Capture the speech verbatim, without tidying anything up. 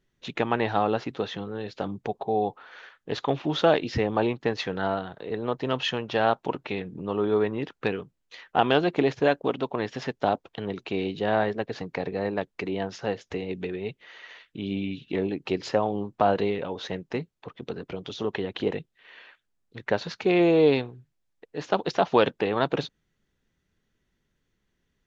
sí que ha manejado la situación, está un poco, es confusa y se ve malintencionada. Él no tiene opción ya porque no lo vio venir, pero a menos de que él esté de acuerdo con este setup en el que ella es la que se encarga de la crianza de este bebé y él- que él sea un padre ausente, porque pues de pronto eso es lo que ella quiere. El caso es que está, está fuerte, una persona